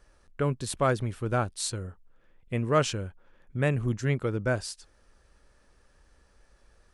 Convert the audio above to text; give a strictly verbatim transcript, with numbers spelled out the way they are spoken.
Don't despise me for that, sir. In Russia, men who drink are the best.